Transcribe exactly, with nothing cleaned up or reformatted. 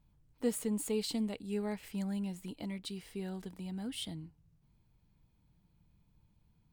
The sensation that you are feeling is the energy field of the emotion.